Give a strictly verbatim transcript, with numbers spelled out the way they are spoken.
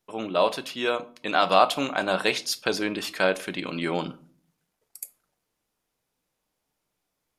lautet hier: in Erwartung einer Rechtspersönlichkeit für die Union.